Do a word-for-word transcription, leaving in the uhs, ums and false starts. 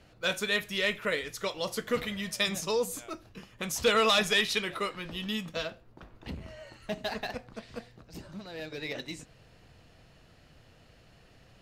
That's an F D A crate. It's got lots of cooking utensils and sterilization equipment. You need that. Maybe I'm gonna get a decent...